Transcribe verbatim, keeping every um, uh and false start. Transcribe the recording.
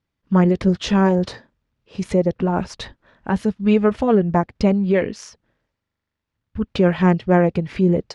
"My little child," he said at last, as if we were fallen back ten years. "Put your hand where I can feel it.